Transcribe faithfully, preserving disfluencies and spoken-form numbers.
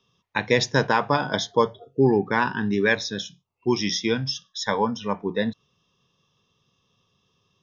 Aquesta tapa es pot col·locar en diverses posicions segons la potència.